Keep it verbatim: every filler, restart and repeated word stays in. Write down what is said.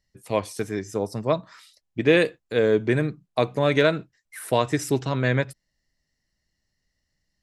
savaş stratejisi olsun falan. Bir de e, benim aklıma gelen Fatih Sultan Mehmet